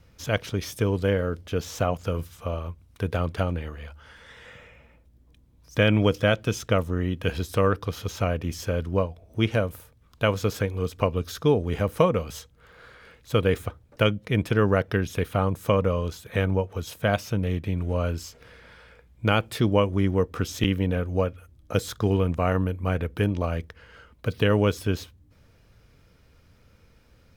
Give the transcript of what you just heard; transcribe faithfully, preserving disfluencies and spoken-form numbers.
It's actually still there, just south of uh, the downtown area. Then with that discovery, the Historical Society said, well, we have, that was a Saint Louis public school, we have photos. So they f- dug into their records, they found photos, and what was fascinating was not to what we were perceiving at what a school environment might have been like, but there was this